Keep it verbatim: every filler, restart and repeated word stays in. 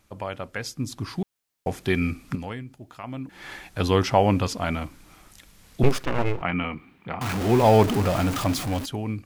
Mitarbeiter bestens geschult auf den neuen Programmen. Er soll schauen, dass eine Umstellung, eine, ja, ein Rollout oder eine Transformation